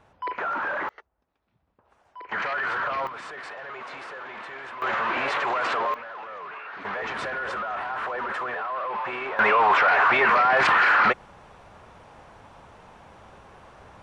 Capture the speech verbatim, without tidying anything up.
Contact. Your target is a column of six enemy T seventy-twos moving from east to west along that road. The convention center is about halfway between our O P and the oval track. Be advised...